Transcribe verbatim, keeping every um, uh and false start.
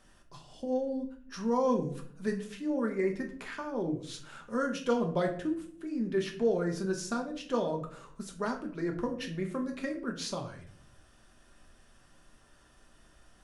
A whole drove of infuriated cows, urged on by two fiendish boys and a savage dog, was rapidly approaching me from the Cambridge side.